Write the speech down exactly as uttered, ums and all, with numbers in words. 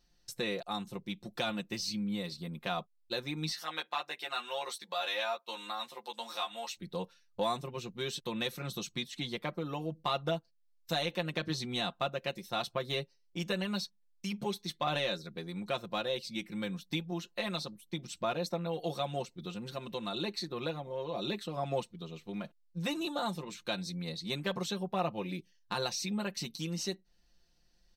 Είστε άνθρωποι που κάνετε ζημιές γενικά. Δηλαδή, εμείς είχαμε πάντα και έναν όρο στην παρέα, τον άνθρωπο τον γαμόσπιτο. Ο άνθρωπος ο οποίος τον έφερνε στο σπίτι του και για κάποιο λόγο πάντα θα έκανε κάποια ζημιά. Πάντα κάτι θα άσπαγε. Ήταν ένας τύπος της παρέας, ρε παιδί μου. Κάθε παρέα έχει συγκεκριμένους τύπους. Ένας από τους τύπους της παρέας ήταν ο, ο γαμόσπιτος. Εμείς είχαμε τον Αλέξη, τον λέγαμε ο Αλέξη ο γαμόσπιτος, ας πούμε. Δεν είμαι άνθρωπος που κάνει ζημιές. Γενικά προσέχω πάρα πολύ. Αλλά σήμερα ξεκίνησε